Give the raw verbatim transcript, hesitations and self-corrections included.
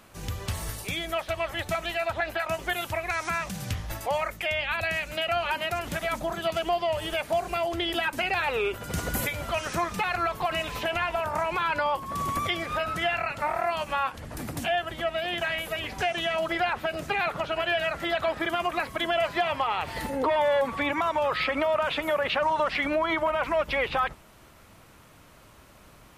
Y nos hemos visto obligados a interrumpir el programa porque a Nerón, a Nerón se le ha ocurrido de modo y de forma unilateral, sin consultarlo con el Senado romano, incendiar Roma. Ebrio de ira y de histeria, Unidad Central, José María García, confirmamos las primeras llamas. Confirmamos, señoras, señores, saludos y muy buenas noches.